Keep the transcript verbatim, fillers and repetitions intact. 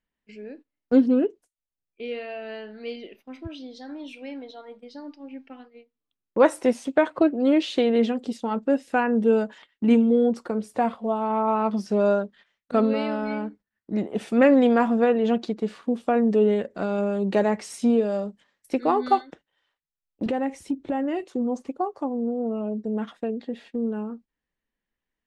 jeu. Mhm. Et euh, mais franchement, j'y ai jamais joué, mais j'en ai déjà entendu parler. Ouais, c'était super connu chez les gens qui sont un peu fans de les montres comme Star Wars, euh, comme Oui, euh, oui. les- même les Marvel, les gens qui étaient fous fans de euh, Galaxy. euh, C'était quoi encore? Mhm. Galaxy Planet ou non? C'était quoi encore le nom euh, de Marvel, ce film-là?